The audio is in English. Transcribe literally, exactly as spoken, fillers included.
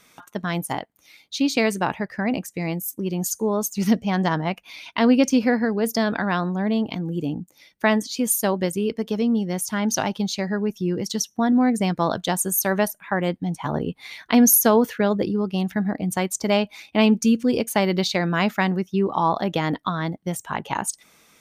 the mindset. She shares about her current experience leading schools through the pandemic, and we get to hear her wisdom around learning and leading. Friends, she is so busy, but giving me this time so I can share her with you is just one more example of Jess's service-hearted mentality. I am so thrilled that you will gain from her insights today, and I am deeply excited to share my friend with you all again on this podcast.